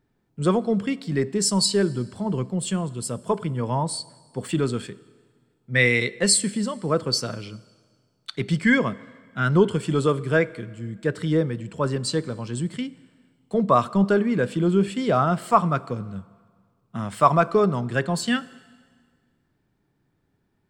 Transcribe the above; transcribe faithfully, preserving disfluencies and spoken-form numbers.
Nous avons compris qu'il est essentiel de prendre conscience de sa propre ignorance pour philosopher. Mais est-ce suffisant pour être sage? Épicure, un autre philosophe grec du quatrième et du troisième siècle avant Jésus-Christ, compare quant à lui la philosophie à un pharmakon. Un pharmakon en grec ancien,